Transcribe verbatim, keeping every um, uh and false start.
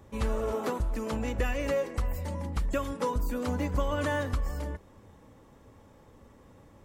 Talk to me direct, don't go through the corners.